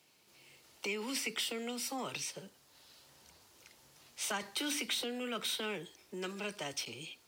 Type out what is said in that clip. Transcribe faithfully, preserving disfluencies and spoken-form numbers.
તેવું શિક્ષણનો શું અર્થ? સાચું શિક્ષણનું લક્ષણ નમ્રતા છે.